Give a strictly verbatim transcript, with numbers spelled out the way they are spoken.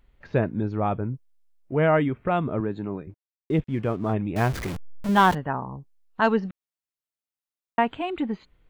sent Miz Robin. Where are you from originally, if you don't mind me asking? Not at all. I was... I came to the